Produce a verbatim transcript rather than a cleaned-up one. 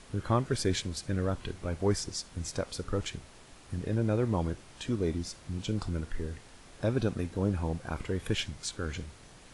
Their conversation was interrupted by voices and steps approaching, and in another moment two ladies and a gentleman appeared, evidently going home after a fishing excursion.